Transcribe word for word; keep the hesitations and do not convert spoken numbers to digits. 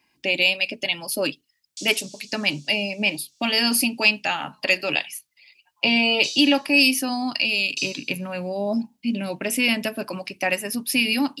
T R M que tenemos hoy. De hecho, un poquito men- eh, menos. Ponle dos cincuenta, tres dólares. Eh, y lo que hizo eh, el, el, nuevo, el nuevo presidente fue como quitar ese subsidio